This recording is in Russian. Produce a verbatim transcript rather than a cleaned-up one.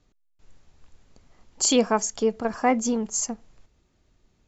чеховские проходимцы